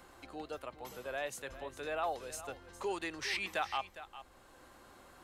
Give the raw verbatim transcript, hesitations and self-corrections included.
Coda tra Pontedera Est e Pontedera Ovest, coda in uscita a